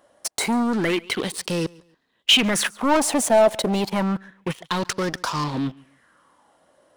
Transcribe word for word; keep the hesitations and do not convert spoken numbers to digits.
Too late to escape. She must force herself to meet him with outward calm.